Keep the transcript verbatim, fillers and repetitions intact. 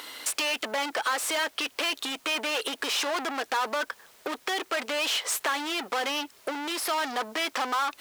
state bank आसेआ किट्ठे कीते दे इक शोध मताबक उत्तर प्रदेश सताइयें ब'रें उन्नी सौ नब्बे थमां